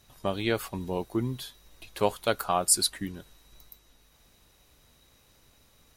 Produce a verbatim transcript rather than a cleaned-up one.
Maria von Burgund, die Tochter Karls des Kühnen.